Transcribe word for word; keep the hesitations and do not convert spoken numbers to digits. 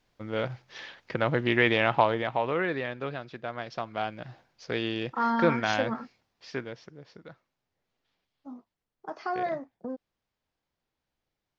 的，可能会比瑞典人好一点。好多瑞典人都想去丹麦上班的，所以更啊，是难。吗？是的，是的，是的，哦，那他对。们嗯